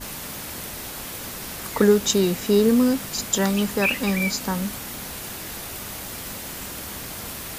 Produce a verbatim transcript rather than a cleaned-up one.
включи фильмы с дженнифер энистон